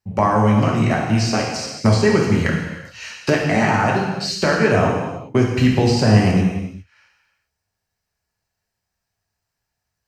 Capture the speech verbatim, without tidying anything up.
borrowing money at these sites. Now stay with me here. The ad started out with people saying,